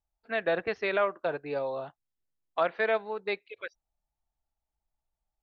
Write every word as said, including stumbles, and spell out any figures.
उसने डर के सेल आउट कर दिया होगा। और फिर अब वो देख के बस।